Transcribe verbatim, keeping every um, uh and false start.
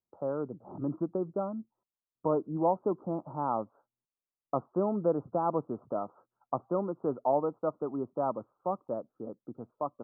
repair the damage that they've done, but you also can't have a film that establishes stuff, a film that says all that stuff that we established, fuck that shit, because fuck the